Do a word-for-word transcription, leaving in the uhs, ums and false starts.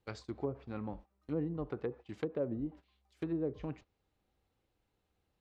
reste quoi finalement? Imagine dans ta tête, tu fais ta vie, tu fais des actions et tu